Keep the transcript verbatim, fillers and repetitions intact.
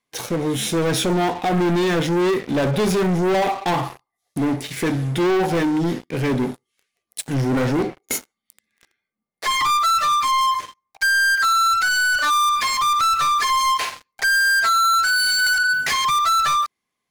vous serez sûrement amené à jouer la deuxième voix A, donc qui fait Do, Ré, Mi, Ré, Do. Je vous la joue.